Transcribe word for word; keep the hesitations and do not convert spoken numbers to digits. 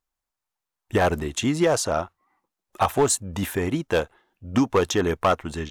Iar decizia sa a fost diferită după cele patruzeci